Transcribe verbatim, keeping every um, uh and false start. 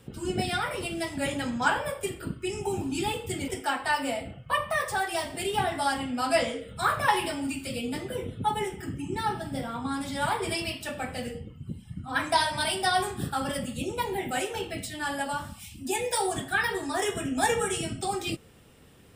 தூய்மையான எண்ணங்கள் நம் மரணத்திற்கு பின்பும் நிலைத்து நிறுத்துக்காட்டாக பட்டாச்சாரியார் பெரியாழ்வாரின் மகள் ஆண்டாளிடம் உதித்த எண்ணங்கள் அவளுக்கு பின்னால் வந்த ராமானுஜரால் நிறைவேற்றப்பட்டது. ஆண்டாள் மறைந்தாலும் அவரது எண்ணங்கள் வலிமை பெற்றன அல்லவா? எந்த ஒரு கனவு மறுபடி மறுபடியும் தோன்றி